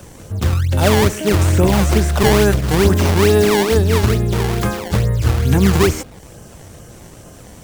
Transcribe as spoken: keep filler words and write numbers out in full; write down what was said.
А если солнце скроет тучи, нам две